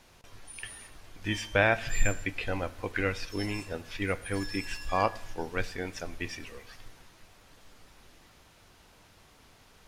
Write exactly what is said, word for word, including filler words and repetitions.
These baths have become a popular swimming and therapeutic spot for residents and visitors.